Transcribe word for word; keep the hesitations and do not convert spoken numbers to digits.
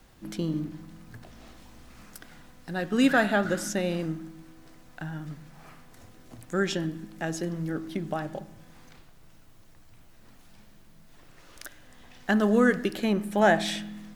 And I believe I have the same um, version as in your Pew Bible. And the Word became flesh